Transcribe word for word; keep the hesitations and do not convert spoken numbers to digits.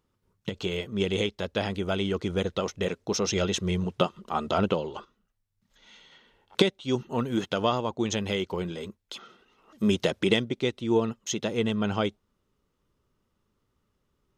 Tekee mieli heittää tähänkin väliin jokin vertaus derkkusosialismiin, mutta antaa nyt olla. Ketju on yhtä vahva kuin sen heikoin lenkki. Mitä pidempi ketju on, sitä enemmän haittaa.